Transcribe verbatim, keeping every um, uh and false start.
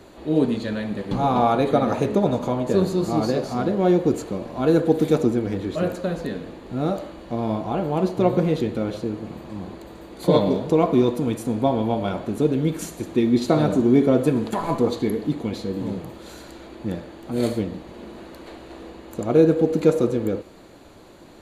オーディじゃないんだけど、あああれかなんかヘッドホンの顔みたいな、そうそうそうそう、あれあれはよく使う、あれでポッドキャスト全部編集してる、あれ使いやすいよね、あああれマルチトラック編集に対してるから、うん、トラックトラックよっつもいつつもバンバンバンバンやって、それでミックスって言って下のやつが上から全部バーンと出していっこにしたりできる、うん、ね、あれが便利、あれでポッドキャストは全部やって